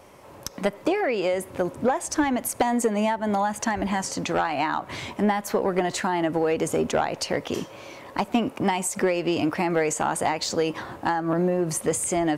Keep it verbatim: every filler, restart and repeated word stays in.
The theory is the less time it spends in the oven, the less time it has to dry out. And that's what we're going to try and avoid is a dry turkey. I think nice gravy and cranberry sauce actually um, removes the sin of